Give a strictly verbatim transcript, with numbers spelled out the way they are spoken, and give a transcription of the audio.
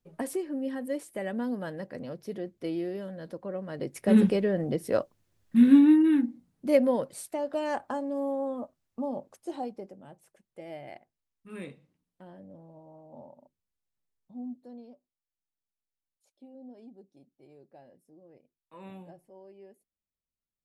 足踏み外したらマグマの中に落ちるっていうようなところまで近づけるんですよ。うん。でもう下があのもう靴履いてても暑くて、はい。あの本当に地球の息吹っていうか、すごいなんかそういう